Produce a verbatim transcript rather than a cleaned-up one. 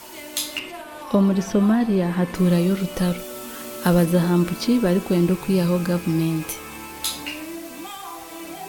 Omuri Somalia haturayo rutaro abazahambuki bari kwenda kwiyaho gavumenti.